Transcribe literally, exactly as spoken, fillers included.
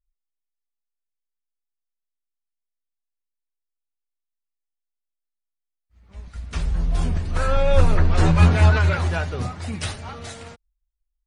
Oh, malah bangga nggak jatuh.